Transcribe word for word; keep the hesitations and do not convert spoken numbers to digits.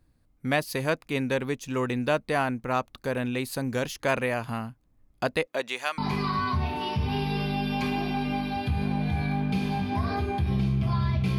ਮੈਂ ਸਿਹਤ ਕੇਂਦਰ ਵਿੱਚ ਲੋੜੀਂਦਾ ਧਿਆਨ ਪ੍ਰਾਪਤ ਕਰਨ ਲਈ ਸੰਘਰਸ਼ ਕਰ ਰਿਹਾ ਹਾਂ, ਅਤੇ ਅਜਿਹਾ